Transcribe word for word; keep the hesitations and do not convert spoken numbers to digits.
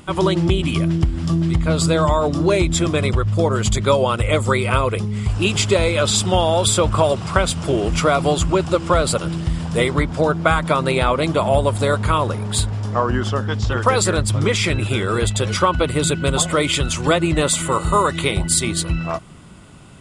traveling media, because there are way too many reporters to go on every outing. Each day, a small so-called press pool travels with the president. They report back on the outing to all of their colleagues. How are you, sir? Good, sir. The president's mission here is to trumpet his administration's readiness for hurricane season.